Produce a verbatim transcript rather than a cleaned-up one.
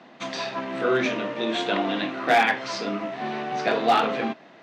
version of Bluestone, and it cracks, and it's got a lot of